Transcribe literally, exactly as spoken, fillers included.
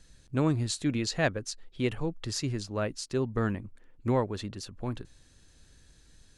Knowing his studious habits, he had hoped to see his light still burning, nor was he disappointed.